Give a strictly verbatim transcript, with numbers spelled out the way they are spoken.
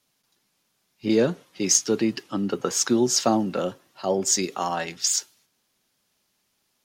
Here he studied under the school's founder Halsey Ives.